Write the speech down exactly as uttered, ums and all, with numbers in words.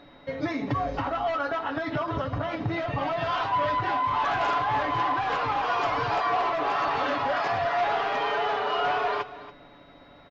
力打到二垒的喊了一种准推接跑位啊，推进，推进。